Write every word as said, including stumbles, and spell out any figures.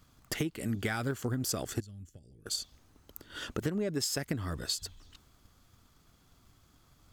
take and gather for himself his own followers. But then we have the second harvest.